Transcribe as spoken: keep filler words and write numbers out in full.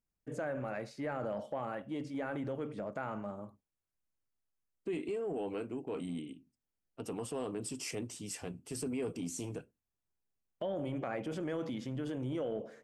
在马来西亚的话，业绩压力都会比较大吗？对，因为我们如果以呃怎么说呢，我们是全提成，就是没有底薪的。哦，明白，就是没有底薪，就是你有